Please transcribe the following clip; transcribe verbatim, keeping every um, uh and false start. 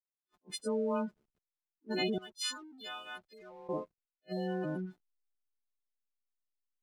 Och då, men det jag kan göra, att jag, eh,